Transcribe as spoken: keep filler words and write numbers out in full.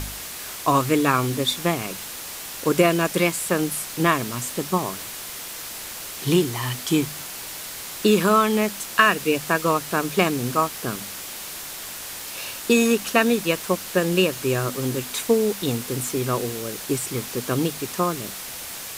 av Velanders väg och den adressens närmaste bar. Lilla Gud. I hörnet Arbetargatan Fleminggatan. I klamydiatoppen levde jag under två intensiva år i slutet av nittiotalet.